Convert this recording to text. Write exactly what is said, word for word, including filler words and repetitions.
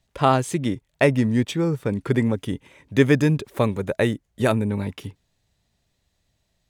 ꯊꯥ ꯑꯁꯤꯒꯤ ꯑꯩꯒꯤ ꯃ꯭ꯌꯨꯆꯨꯑꯜ ꯐꯟꯗ ꯈꯨꯗꯤꯡꯃꯛꯀꯤ ꯗꯤꯚꯤꯗꯦꯟꯗ ꯐꯪꯕꯗ ꯑꯩ ꯌꯥꯝꯅ ꯅꯨꯡꯉꯥꯏꯈꯤ꯫